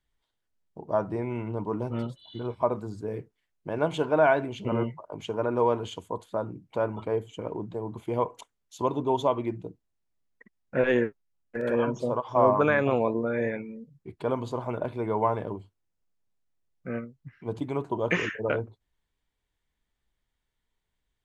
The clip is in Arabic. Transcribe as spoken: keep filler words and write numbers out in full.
وبعدين بقول لها انت مم. بتستحملي الحر ده ازاي؟ مع انها مشغله عادي، مشغله مم. مشغله اللي هو الشفاط بتاع بتاع المكيف شغال قدام فيها هواء، بس برضه الجو صعب جدا. ايوه الكلام ايوه صح، بصراحه ربنا عن يعينهم الاكل، والله يعني. الكلام بصراحه عن الاكل جوعني قوي. مم. ما تيجي نطلب اكل، ولا إيه رايك؟